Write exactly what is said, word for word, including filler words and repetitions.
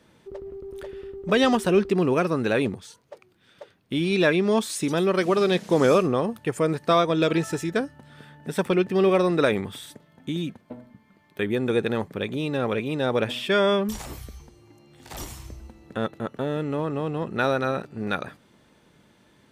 Vayamos al último lugar donde la vimos. Y la vimos, si mal no recuerdo, en el comedor, ¿no? Que fue donde estaba con la princesita. Ese fue el último lugar donde la vimos. Y estoy viendo que tenemos por aquí, nada por aquí, nada por allá. Ah, ah, ah, no, no, no, nada, nada, nada.